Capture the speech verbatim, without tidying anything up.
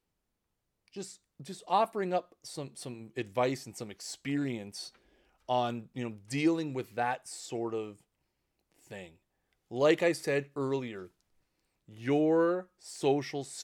just just offering up some some advice and some experience on, you know, dealing with that sort of thing. Like I said earlier, your social